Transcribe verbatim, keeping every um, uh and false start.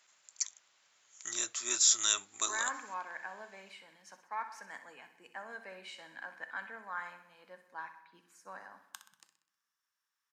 неответственное было. Groundwater elevation is approximately at the elevation of the underlying native Blackpeat soil.